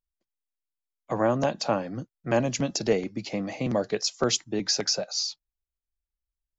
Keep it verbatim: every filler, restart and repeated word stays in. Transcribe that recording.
Around that time, Management Today became Haymarket's first big success.